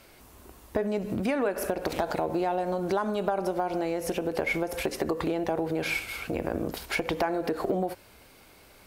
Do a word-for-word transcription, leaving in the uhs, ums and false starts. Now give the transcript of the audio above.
Pewnie wielu ekspertów tak robi, ale no dla mnie bardzo ważne jest, żeby też wesprzeć tego klienta również, nie wiem, w przeczytaniu tych umów.